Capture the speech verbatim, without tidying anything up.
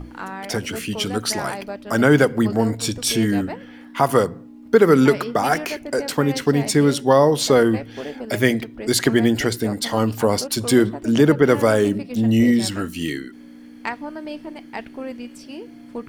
potential future looks like. I know that we wanted to have a bit of a look back at twenty twenty-two as well, so I think this could be an interesting time for us to do a little bit of a news review. এখন আমি এখানে add করে দিচ্ছি food